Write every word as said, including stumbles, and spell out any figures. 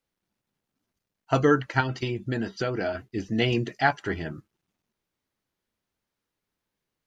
Hubbard County, Minnesota is named after him.